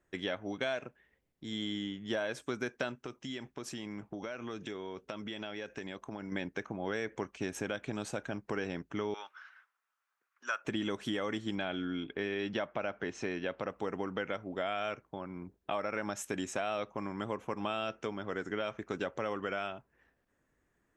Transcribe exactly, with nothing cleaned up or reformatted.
llegué a jugar y ya después de tanto tiempo sin jugarlo, yo también había tenido como en mente como ve, ¿por qué será que no sacan, por ejemplo, la trilogía original eh, ya para P C, ya para poder volver a jugar, con ahora remasterizado, con un mejor formato, mejores gráficos, ya para volver a,